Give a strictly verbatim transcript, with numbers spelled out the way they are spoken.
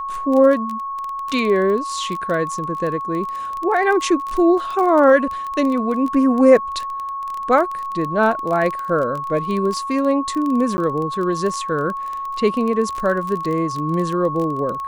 "Poor dears," she cried sympathetically. "Why don't you pull hard? Then you wouldn't be whipped." Buck did not like her, but he was feeling too miserable to resist her, taking it as part of the day's miserable work.